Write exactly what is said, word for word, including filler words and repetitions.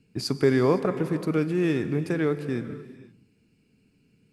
E superior para a prefeitura de, do interior aqui.